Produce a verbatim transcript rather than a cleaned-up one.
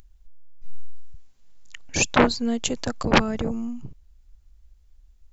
что значит аквариум